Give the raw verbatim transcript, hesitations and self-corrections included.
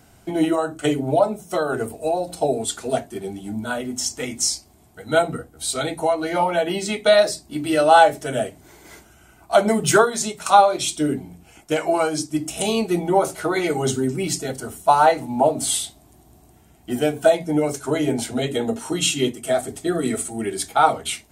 in New York pay one-third of all tolls collected in the United States. Remember, if Sonny Corleone had Easy Pass, he'd be alive today. A New Jersey college student that was detained in North Korea was released after five months. He then thanked the North Koreans for making him appreciate the cafeteria food at his college.